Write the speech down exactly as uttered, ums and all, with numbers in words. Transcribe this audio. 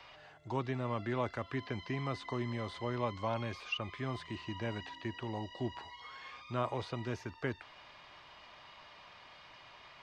Godinama bila kapiten tima s kojim je osvojila dvanaest šampionskih i devet titula u kupu. Na osamdeset pet